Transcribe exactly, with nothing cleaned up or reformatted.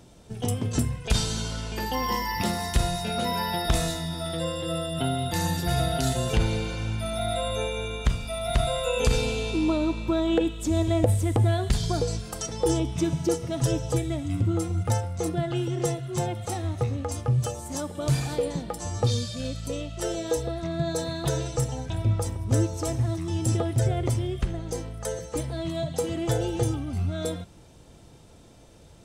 Mapai jalan setapak ngecuk-cuk kahe celembung balik rak ngacape sabab ayah U G T ya hujan angin dodar gelap ke ayah kering